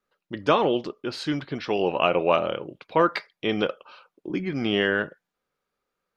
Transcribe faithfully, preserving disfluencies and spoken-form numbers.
MacDonald assumed control of Idlewild Park in Ligonier